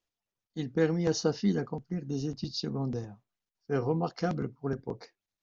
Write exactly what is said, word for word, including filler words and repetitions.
Il permit à sa fille d'accomplir des études secondaires, fait remarquable pour l'époque.